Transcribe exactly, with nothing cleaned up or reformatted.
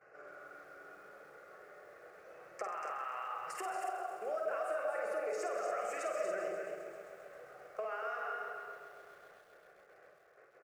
打算，我打算把你送给校长，让学校请着你，干嘛？